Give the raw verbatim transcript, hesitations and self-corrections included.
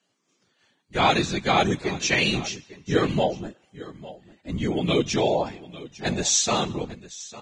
God is a God who can change your moment, and you will know joy, and the sun will